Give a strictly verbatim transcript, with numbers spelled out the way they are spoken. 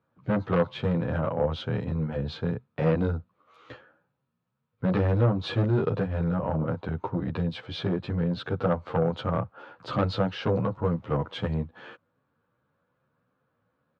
Men blockchain er også en masse andet. Men det handler om tillid, og det handler om at uh, kunne identificere de mennesker, der foretager transaktioner på en blockchain.